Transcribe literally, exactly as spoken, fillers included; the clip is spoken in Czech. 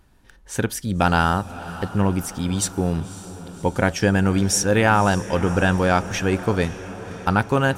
Srbský Banát, etnologický výzkum. Pokračujeme novým seriálem o dobrém vojáku Švejkovi. A nakonec